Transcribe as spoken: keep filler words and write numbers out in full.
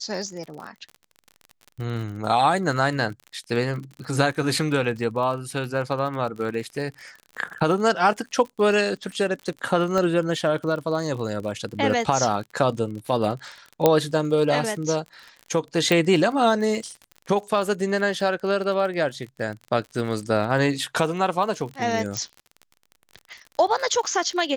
sözleri var. Hmm, aynen aynen. İşte benim kız arkadaşım da öyle diyor. Bazı sözler falan var böyle işte. Kadınlar artık çok böyle Türkçe rapte kadınlar üzerine şarkılar falan yapılmaya başladı. Böyle Evet, para, kadın falan. O açıdan böyle evet. aslında çok da şey değil ama hani çok fazla dinlenen şarkıları da var gerçekten baktığımızda. Hani şu kadınlar falan da çok dinliyor. Evet. O bana çok saçma